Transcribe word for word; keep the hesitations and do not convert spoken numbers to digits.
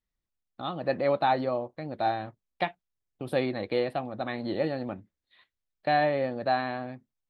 Đó, người ta đeo tay vô cái người ta cắt sushi này kia xong người ta mang dĩa cho mình, cái người ta